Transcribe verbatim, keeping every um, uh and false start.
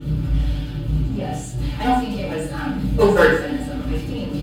Yes, I don't think it was um, overt cynicism. I think